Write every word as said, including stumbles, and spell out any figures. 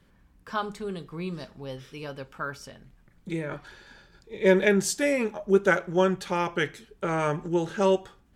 come to an agreement with the other person. Yeah. And and staying with that one topic um, will help